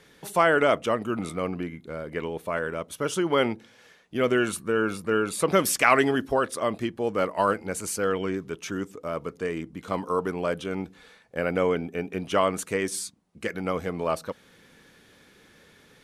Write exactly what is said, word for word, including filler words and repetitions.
Fired up. John Gruden's known to be uh, get a little fired up, especially when, you know, there's there's there's sometimes scouting reports on people that aren't necessarily the truth, uh, but they become urban legend. And I know in, in, in John's case, getting to know him the last couple